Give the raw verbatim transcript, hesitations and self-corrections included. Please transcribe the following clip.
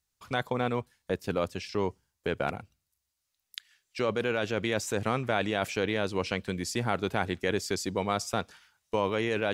نکنن و اطلاعاتش رو ببرن. جابر رجبی از تهران و علی افشاری از واشنگتن دی سی هر دو تحلیلگر سیاسی با ما هستند. با آقای